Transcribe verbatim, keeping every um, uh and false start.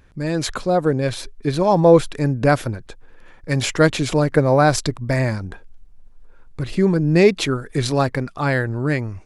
Man's cleverness is almost indefinite and stretches like an elastic band, but human nature is like an iron ring.